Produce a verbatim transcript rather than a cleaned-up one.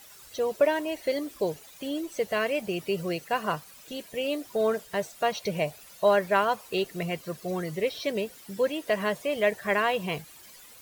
चोपड़ा ने फिल्म को तीन सितारे देते हुए कहा कि प्रेम कोण अस्पष्ट है और राव एक महत्वपूर्ण दृश्य में बुरी तरह से लड़खड़ाए हैं।